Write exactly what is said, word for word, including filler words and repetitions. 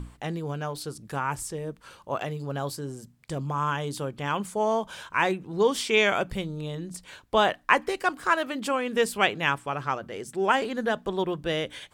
anyone else's gossip or anyone else's demise or downfall. I will share opinions, but I think I'm kind of enjoying this right now for the holidays. Lighten it up a little bit